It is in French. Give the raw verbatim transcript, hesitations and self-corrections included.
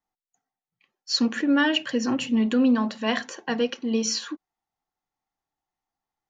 Son plumage présente une dominante verte avec les sous-colorations marron.